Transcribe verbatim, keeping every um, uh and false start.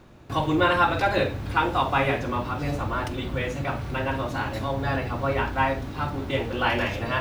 ขอบคุณมากนะครับแล้วก็เกิดครั้งต่อไปอยากจะมาพักเนี่ยสามารถรีเควสให้กับพนักงานความสะอาดในห้องได้เลยครับว่าอยากได้ผ้าปูเตียงเป็นลายไหนนะฮะ